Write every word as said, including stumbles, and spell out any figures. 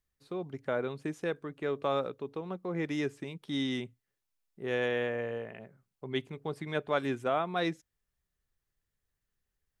sobre, cara. Eu não sei se é porque eu tô, eu tô tão na correria assim que é, eu meio que não consigo me atualizar, mas